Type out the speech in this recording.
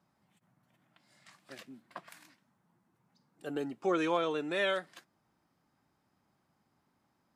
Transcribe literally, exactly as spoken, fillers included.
And, and then you pour the oil in there.